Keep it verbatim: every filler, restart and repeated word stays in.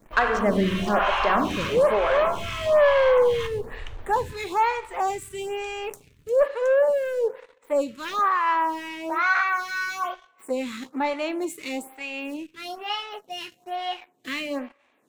I was never even taught of down payment before. Go for your hands, Essie! Woohoo! Say bye! Bye! Say, my name is Essie. My name is Essie. I am